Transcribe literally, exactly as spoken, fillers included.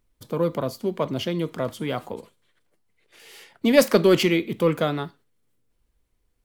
второй по родству по отношению к праотцу Якову. Невестка дочери, и только она.